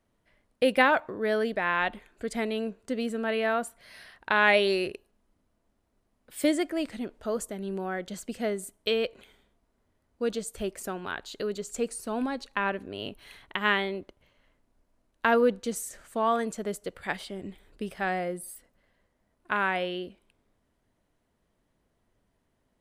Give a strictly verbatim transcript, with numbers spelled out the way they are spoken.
It got really bad pretending to be somebody else. I physically couldn't post anymore just because it would just take so much. It would just take so much out of me. And I would just fall into this depression because I